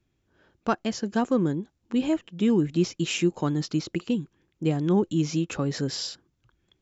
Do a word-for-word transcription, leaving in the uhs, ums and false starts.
But as a government, we have to deal with this issue honestly speaking. There are no easy choices.